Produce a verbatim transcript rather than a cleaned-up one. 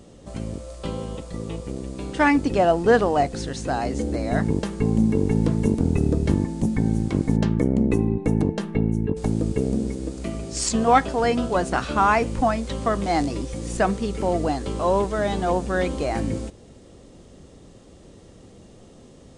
Trying to get a little exercise there. Snorkeling was a high point for many. Some people went over and over again.